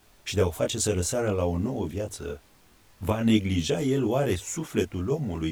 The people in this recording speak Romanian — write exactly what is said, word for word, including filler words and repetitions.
și de a o face să răsară la o nouă viață, va neglija el oare sufletul omului